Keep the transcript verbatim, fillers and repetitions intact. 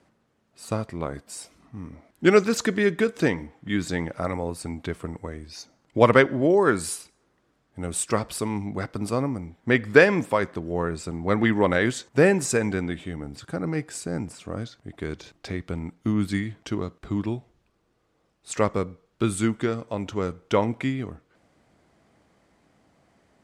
Satellites. Hmm. You know, this could be a good thing, using animals in different ways. What about wars? You know, strap some weapons on them and make them fight the wars. And when we run out, then send in the humans. It kind of makes sense, right? We could tape an Uzi to a poodle, strap a bazooka onto a donkey, or